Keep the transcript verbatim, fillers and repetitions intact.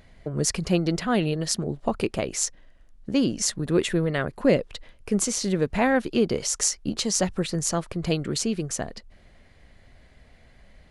was contained entirely in a small pocket case. These, with which we were now equipped, consisted of a pair of ear discs, each a separate and self-contained receiving set.